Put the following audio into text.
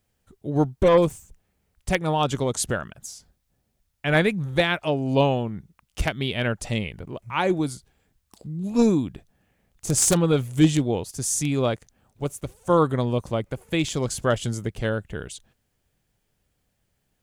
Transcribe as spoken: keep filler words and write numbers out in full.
were both technological experiments. And I think that alone kept me entertained. I was glued to some of the visuals to see, like, what's the fur going to look like, the facial expressions of the characters.